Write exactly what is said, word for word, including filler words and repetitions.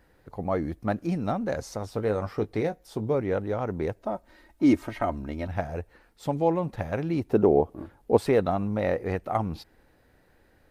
komma ut. Men innan dess, alltså redan sjuttioett, så började jag arbeta i församlingen här som volontär lite då. Mm. Och sedan med ett A M S.